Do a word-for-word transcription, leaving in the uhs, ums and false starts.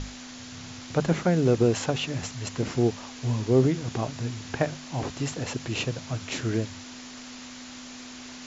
Butterfly lovers such as Mister Foo were worried about the impact of this exhibition on children.